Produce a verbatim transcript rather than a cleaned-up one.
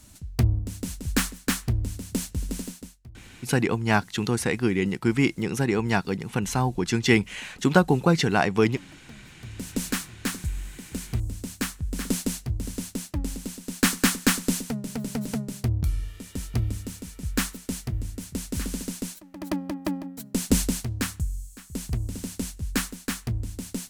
Giai điệu âm nhạc chúng tôi sẽ gửi đến những quý vị những giai điệu âm nhạc ở những phần sau của chương trình. Chúng ta cùng quay trở lại với những